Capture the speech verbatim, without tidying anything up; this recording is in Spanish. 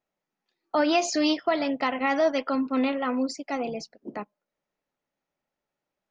Hoy es su hijo el encargado de componer la música del espectáculo.